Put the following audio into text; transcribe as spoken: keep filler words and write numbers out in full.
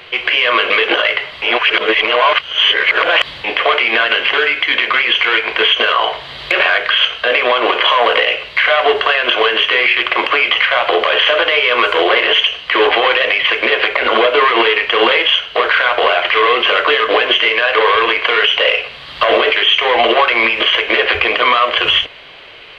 eight p m at midnight. You should be twenty-nine and thirty-two degrees during the snow. Impacts. Anyone with holiday travel plans Wednesday should complete travel by seven a m at the latest to avoid any significant weather-related delays or travel after roads are cleared Wednesday night or early Thursday. A winter storm warning means significant amounts of